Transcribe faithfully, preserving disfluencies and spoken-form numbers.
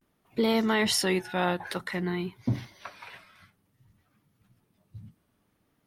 Ble mae'r swyddfa docynnau?